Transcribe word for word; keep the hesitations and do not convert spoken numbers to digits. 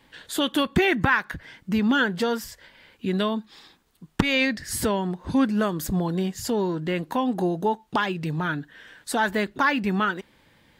So to pay back, the man just, you know, paid some hoodlums money. So then Congo go buy the man. So as they buy the man,